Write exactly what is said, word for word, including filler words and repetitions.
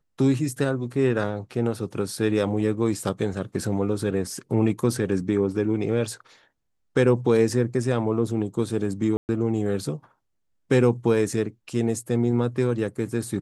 Tú dijiste algo que era que nosotros sería muy egoísta pensar que somos los seres, únicos seres vivos del universo, pero puede ser que seamos los únicos seres vivos del universo, pero puede ser que en esta misma teoría que te estoy